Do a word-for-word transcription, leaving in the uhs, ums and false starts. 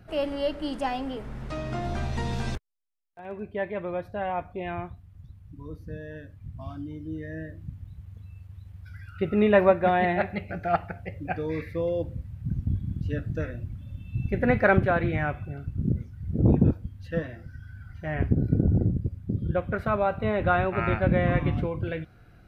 के लिए की जाएंगी। गायों की क्या क्या व्यवस्था है आपके यहाँ? बहुत से पानी भी है। कितनी लगभग गायें हैं? दो सौ छिहत्तर है। कितने कर्मचारी हैं आपके यहाँ? तो छः हैं। छः हैं। डॉक्टर साहब आते हैं, गायों को देखा गया है कि चोट लगी